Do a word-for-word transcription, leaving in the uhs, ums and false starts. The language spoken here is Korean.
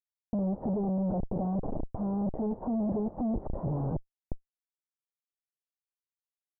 내 속에 있는 것들아 다 그 성으로 성숙하라.